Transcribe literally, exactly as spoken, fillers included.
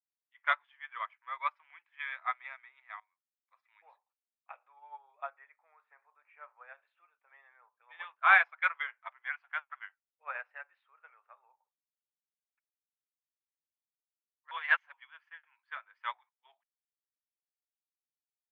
E Cacos de Vidro eu acho. Mas eu gosto muito de A Meia Meia em Real. Gosto muito. Pô, a, do, a dele com o sample do Djavan é absurda também, né, meu? Pelo meu amor... Ah, é, só quero ver. A primeira só quero ver. Pô, essa é absurda, meu. Tá louco. Pô, e essa viu deve ser, sei lá, deve ser algo louco.